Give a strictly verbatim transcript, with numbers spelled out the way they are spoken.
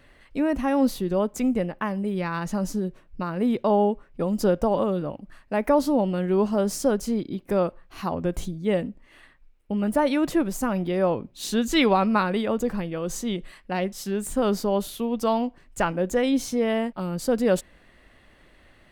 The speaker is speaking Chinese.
因为他用许多经典的案例啊，像是马里欧、勇者斗恶龙，来告诉我们如何设计一个好的体验。我们在 YouTube 上也有实际玩马里欧这款游戏，来实测说书中讲的这一些嗯设计的。